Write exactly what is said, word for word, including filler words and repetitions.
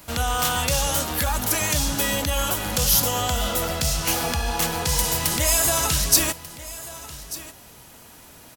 Как ты меня нашла?